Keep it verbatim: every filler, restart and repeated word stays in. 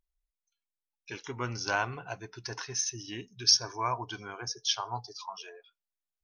Quelques bonnes âmes avaient peut-être essayé de savoir où demeurait cette charmante étrangère.